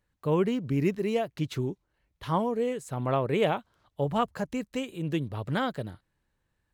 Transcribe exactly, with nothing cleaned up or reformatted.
ᱠᱟᱹᱣᱰᱤ ᱵᱤᱨᱤᱫ ᱨᱮᱭᱟᱜ ᱠᱤᱪᱷᱩ ᱴᱷᱟᱶ ᱨᱮ ᱥᱟᱢᱲᱟᱣ ᱨᱮᱭᱟᱜ ᱚᱵᱷᱟᱵ ᱠᱷᱟᱹᱛᱤᱨ ᱛᱮ ᱤᱧ ᱫᱩᱧ ᱵᱷᱟᱵᱽᱱᱟ ᱟᱠᱟᱱᱟ ᱾